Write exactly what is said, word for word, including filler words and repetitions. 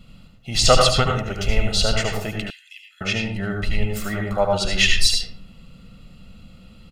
He subsequently became a central figure in the emerging European free improvisation scene.